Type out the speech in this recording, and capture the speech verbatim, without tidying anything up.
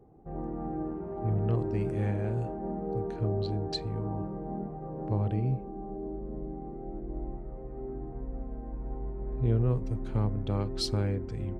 You're not the air that comes into your body. You're not the carbon dioxide that you